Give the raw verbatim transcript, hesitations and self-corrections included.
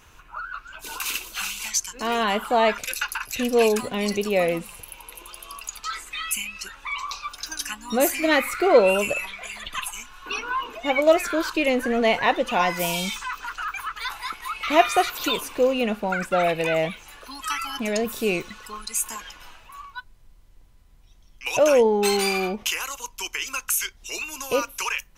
Ah, it's like people's own videos. Most of them at school have a lot of school students in their advertising. They have such cute school uniforms though over there. They're really cute. Oh,